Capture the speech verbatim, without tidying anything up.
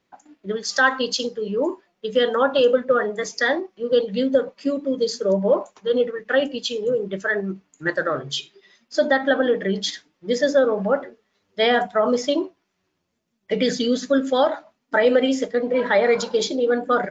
It will start teaching to you. If you are not able to understand, you can give the cue to this robot, then it will try teaching you in different methodology. So that level it reached. This is a robot. They are promising. It is useful for primary, secondary, higher education, even for